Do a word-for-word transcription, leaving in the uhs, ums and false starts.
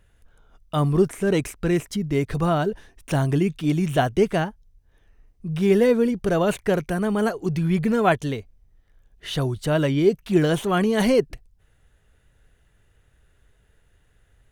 अमृतसर एक्स्प्रेसची देखभाल चांगली केली जाते का? गेल्या वेळी प्रवास करताना मला उद्विग्न वाटले. शौचालये किळसवाणी आहेत.